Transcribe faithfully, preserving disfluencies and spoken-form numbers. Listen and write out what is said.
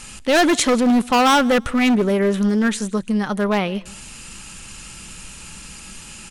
They are the children who fall out of their perambulators when the nurse is looking the other way.